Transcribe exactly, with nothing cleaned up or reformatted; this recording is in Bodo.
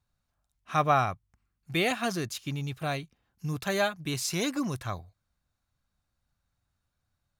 हाबाब! बे हाजो थिखिनिनिफ्राय नुथाइया बेसे गोमोथाव!